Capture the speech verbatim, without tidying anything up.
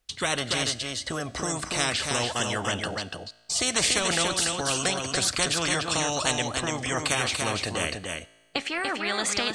Strategies to improve cash flow on your rental. See the show notes for a link to schedule your call and improve your cash flow today. If you're a real estate